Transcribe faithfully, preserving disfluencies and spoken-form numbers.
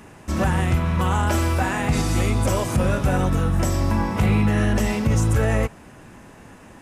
Klein maar fijn, klinkt toch geweldig. één en één is twee.